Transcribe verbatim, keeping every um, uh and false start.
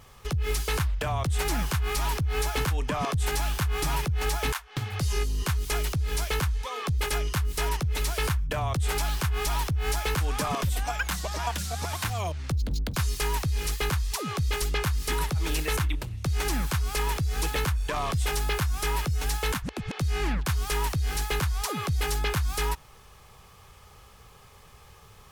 Dogs, cool dogs. Dogs, cool dogs. You can find me in the city with the dogs.